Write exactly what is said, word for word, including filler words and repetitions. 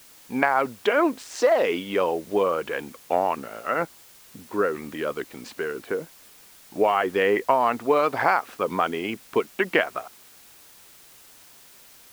Now don't say your word and honor, groaned the other conspirator. Why, they aren't worth half the money put together.